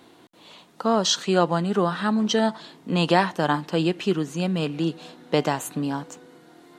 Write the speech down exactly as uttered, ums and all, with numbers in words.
کاش خیابانی رو همونجا نگه دارن تا یه پیروزی ملی به دست میاد.